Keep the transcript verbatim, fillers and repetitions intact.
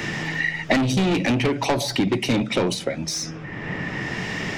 and he and Tarkovsky became close friends.